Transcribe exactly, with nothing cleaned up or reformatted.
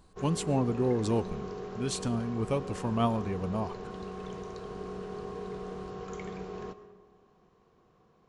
Once more the door was opened, this time without the formality of a knock.